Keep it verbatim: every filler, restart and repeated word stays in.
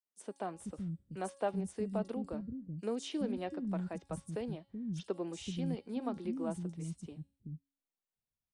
танцев. Наставница и подруга научила меня, как порхать по сцене, чтобы мужчины не могли глаз отвести.